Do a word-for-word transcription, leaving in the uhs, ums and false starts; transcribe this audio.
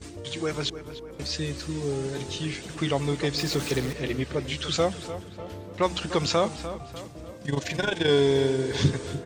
Il dit ouais vas-y, ouais, vas-y, K F C et tout, euh, elle kiffe. Du coup il l'emmène au K F C sauf qu'elle aimait, elle aimait pas du tout ça. Plein de trucs comme ça. Et au final, euh...